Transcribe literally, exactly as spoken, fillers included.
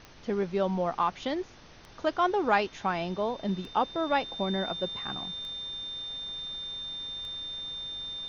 To reveal more options, click on the right triangle in the upper right corner of the panel.